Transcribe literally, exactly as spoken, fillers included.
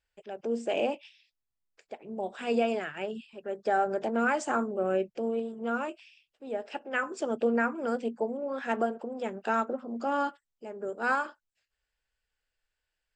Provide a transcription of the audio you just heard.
hoặc là tôi sẽ chạy một hai giây lại, hoặc là chờ người ta nói xong rồi tôi nói. Bây giờ khách nóng xong rồi tôi nóng nữa thì cũng hai bên cũng giằng co, cũng không có làm được á.